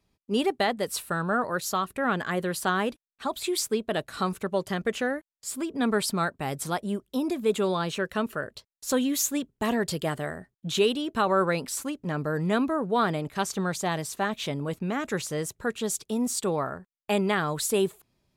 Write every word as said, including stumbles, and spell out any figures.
Need a bed that's firmer or softer on either side? Helps you sleep at a comfortable temperature? Sleep Number smart beds let you individualize your comfort, so you sleep better together. J D Power ranks Sleep Number number one in customer satisfaction with mattresses purchased in-store. And now save